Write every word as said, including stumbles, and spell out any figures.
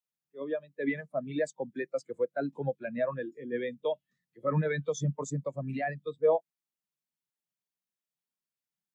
que obviamente vienen familias completas, que fue tal como planearon el, el evento, que fuera un evento cien por ciento familiar. Entonces veo